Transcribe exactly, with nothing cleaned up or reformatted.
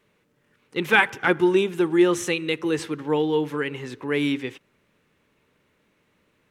In fact, I believe the real Saint Nicholas would roll over in his grave if